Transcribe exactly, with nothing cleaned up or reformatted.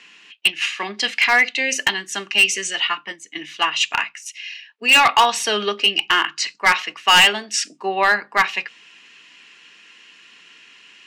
in front of characters, and in some cases it happens in flashbacks. We are also looking at graphic violence, gore, graphic